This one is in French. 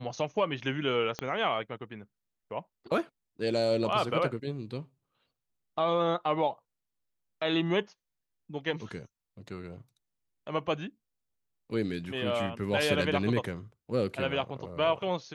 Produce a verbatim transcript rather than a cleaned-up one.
Moi, cent fois, mais je l'ai vu le- la semaine dernière avec ma copine. Tu vois? Ouais? Et elle a, elle a Ah, pensé bah quoi, ta ouais. copine, toi? Euh, alors, elle est muette, donc elle, Ok. Ok, ok. elle m'a pas dit, Oui, mais du mais coup, tu euh, peux voir elle, si elle elle a avait bien l'air bien aimé quand contente. même. Ouais, ok, Elle avait ouais. l'air contente. Bah, euh, après, on